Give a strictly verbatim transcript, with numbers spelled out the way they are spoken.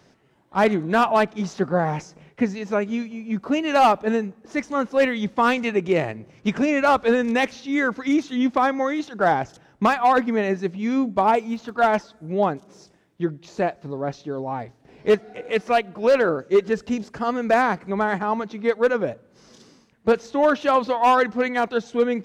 I do not like Easter grass because it's like you, you you clean it up and then six months later you find it again. You clean it up and then next year for Easter you find more Easter grass. My argument is if you buy Easter grass once, you're set for the rest of your life. It, it's like glitter. It just keeps coming back no matter how much you get rid of it. But store shelves are already putting out their swimming